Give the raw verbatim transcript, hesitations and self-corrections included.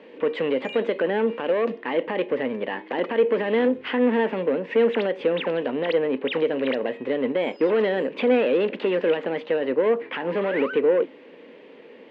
보충제 첫 번째 거는 바로 알파리포산입니다. 알파리포산은 항산화 성분, 수용성과 지용성을 넘나드는 이 보충제 성분이라고 말씀드렸는데, 요거는 체내 에이엠피케이 요소를 활성화시켜가지고 당소모를 높이고